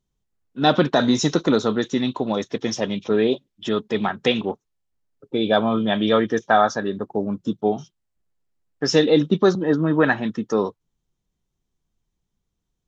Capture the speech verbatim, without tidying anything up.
No, pero también siento que los hombres tienen como este pensamiento de yo te mantengo. Porque digamos, mi amiga ahorita estaba saliendo con un tipo, pues el, el tipo es, es muy buena gente y todo,